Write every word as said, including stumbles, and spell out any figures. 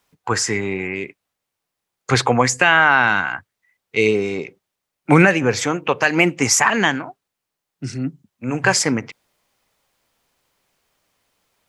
Pues, eh, pues como esta, eh, una diversión totalmente sana, ¿no? Ujú. Nunca se metió